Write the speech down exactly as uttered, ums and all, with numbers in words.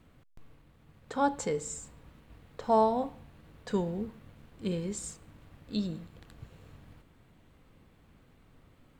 tortoise, to, tu, is, i.